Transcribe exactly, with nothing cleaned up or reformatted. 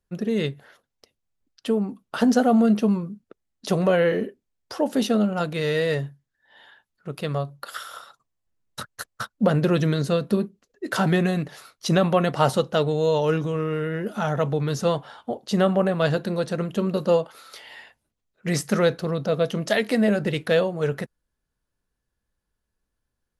사람들이 좀, 한 사람은 좀 정말 프로페셔널하게 그렇게 막 만들어주면서 또 가면은 지난번에 봤었다고 얼굴 알아보면서 어, 지난번에 마셨던 것처럼 좀 더 더 리스트레토로다가 좀 짧게 내려드릴까요? 뭐 이렇게